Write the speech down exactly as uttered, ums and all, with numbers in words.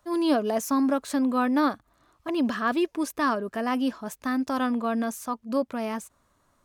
उनीहरूलाई संरक्षण गर्न अनि भावी पुस्ताहरूका लागि हस्तान्तरण गर्न सक्दो प्रयास